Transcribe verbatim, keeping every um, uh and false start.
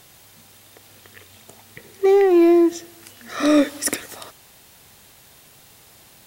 There he is. He's gonna fall.